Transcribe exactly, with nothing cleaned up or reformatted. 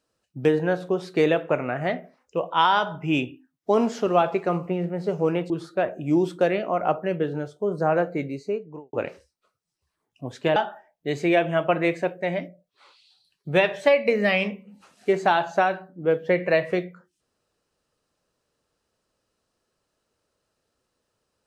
Business को scale up करना है तो आप भी उन शुरुआती कंपनीज में से होने उसका यूज करें और अपने बिजनेस को ज्यादा तेजी से ग्रो करें। उसके अलावा जैसे कि आप यहाँ पर देख सकते हैं, वेबसाइट डिजाइन के साथ साथ वेबसाइट ट्रैफिक